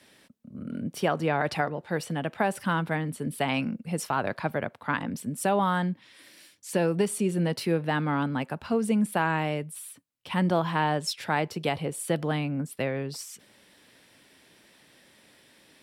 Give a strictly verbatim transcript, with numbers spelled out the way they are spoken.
T L D R, a terrible person at a press conference and saying his father covered up crimes and so on. So this season, the two of them are on like opposing sides. Kendall has tried to get his siblings. There's